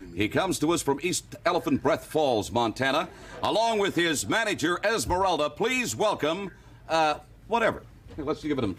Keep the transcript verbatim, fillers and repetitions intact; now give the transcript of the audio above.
He comes to us from East Elephant Breath Falls, Montana, along with his manager, Esmeralda. Please welcome, uh, whatever. Let's give it him.